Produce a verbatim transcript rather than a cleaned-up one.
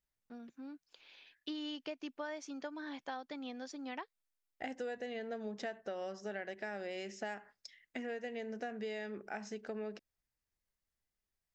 Ujú. ¿Y qué tipo de síntomas ha estado teniendo, señora? Estuve teniendo mucha tos, dolor de cabeza, estuve teniendo también así como